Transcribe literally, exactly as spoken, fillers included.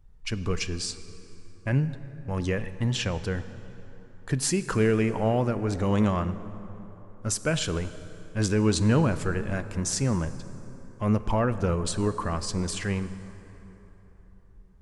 to bushes, and, while yet in shelter, could see clearly all that was going on, especially as there was no effort at concealment on the part of those who were crossing the stream.